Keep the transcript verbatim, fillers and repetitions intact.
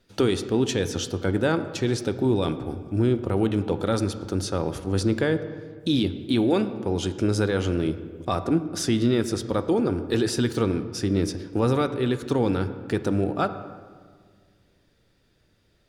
То есть получается, что когда через такую лампу мы проводим ток, разность потенциалов возникает, и ион, положительно заряженный атом, соединяется с протоном, или с электроном соединяется, возврат электрона к этому атому,